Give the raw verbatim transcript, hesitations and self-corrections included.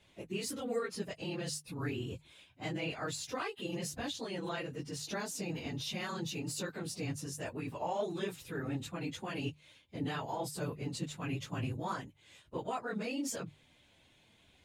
These are the words of Amos three, and they are striking, especially in light of the distressing and challenging circumstances that we've all lived through in twenty twenty and now also into twenty twenty-one. But what remains a